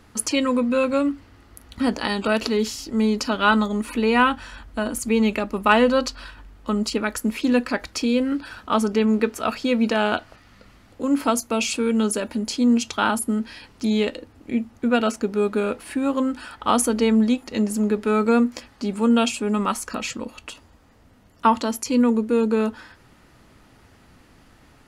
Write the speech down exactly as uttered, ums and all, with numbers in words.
Das Teno-Gebirge hat einen deutlich mediterraneren Flair, äh, ist weniger bewaldet und hier wachsen viele Kakteen. Außerdem gibt es auch hier wieder unfassbar schöne Serpentinenstraßen, die über das Gebirge führen. Außerdem liegt in diesem Gebirge die wunderschöne Maska-Schlucht. Auch das Teno-Gebirge